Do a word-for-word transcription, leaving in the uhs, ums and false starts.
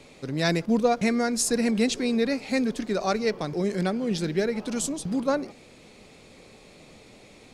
Yani burada hem mühendisleri hem genç beyinleri hem de Türkiye'de Ar-Ge yapan önemli oyuncuları bir araya getiriyorsunuz. Buradan